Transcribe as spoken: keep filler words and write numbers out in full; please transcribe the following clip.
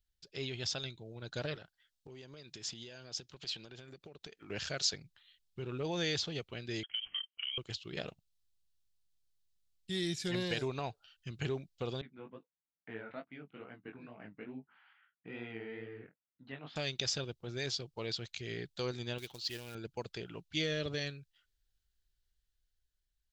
ellos ya salen con una carrera. Obviamente, si llegan a ser profesionales en el deporte, lo ejercen, pero luego de eso ya pueden dedicar a lo que estudiaron. Sí, En suena, Perú no, en Perú, perdón, no, no, eh, rápido, pero en Perú no, en Perú eh, ya no saben qué hacer después de eso, por eso es que todo el dinero que consiguieron en el deporte lo pierden.